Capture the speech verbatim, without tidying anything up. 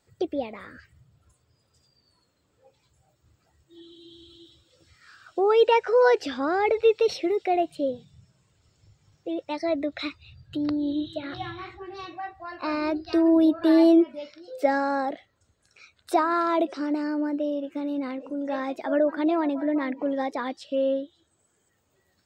টিপিয়ারা ওই দেখো ঝড় দিতে শুরু করেছে। দেখো দুখা তিন চার এক দুই তিন চার চারখানা আমাদের এখানে নারকুল গাছ, আবার ওখানে অনেকগুলো নারকুল গাছ আছে।